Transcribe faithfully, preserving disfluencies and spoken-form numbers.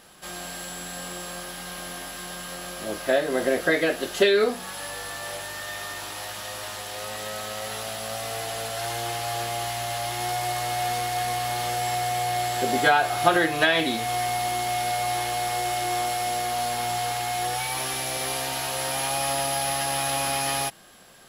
Okay, we're going to crank it up to two. So we got one hundred ninety.